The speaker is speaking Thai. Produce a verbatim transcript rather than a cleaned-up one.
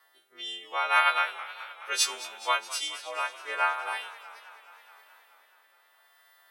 มีวาระอะไรประชุมวันที่เท่าไหร่เวลาอะไร